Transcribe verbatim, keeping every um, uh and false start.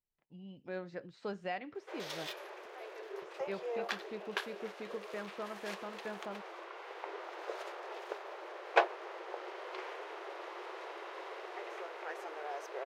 Hum, Eu já sou zero impulsiva. Eu Sério? fico, fico, fico, fico pensando, pensando, pensando. Excellent price on the raspberry.